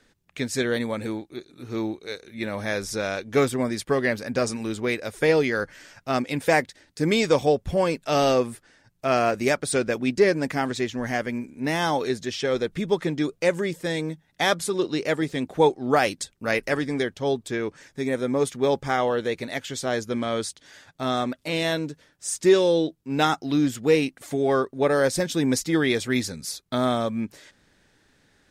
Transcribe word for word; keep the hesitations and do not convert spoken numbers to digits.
consider anyone who who uh, you know has uh, goes through one of these programs and doesn't lose weight a failure. Um, in fact, to me, the whole point of uh, the episode that we did and the conversation we're having now is to show that people can do everything, absolutely everything, quote, right, right, everything they're told to. They can have the most willpower, they can exercise the most, um, and still not lose weight for what are essentially mysterious reasons. Um